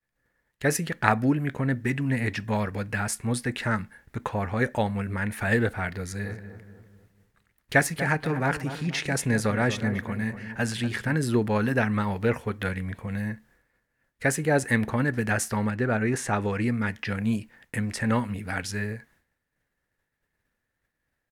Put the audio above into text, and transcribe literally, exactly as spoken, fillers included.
کسی که قبول میکنه بدون اجبار با دستمزد کم به کارهای عامل منفعه بپردازه، کسی که حتی وقتی هیچ کس نظاره‌اش نمیکنه از ریختن زباله در معابر خودداری میکنه، کسی که از امکان به دست آمده برای سواری مجانی امتناع می‌ورزه.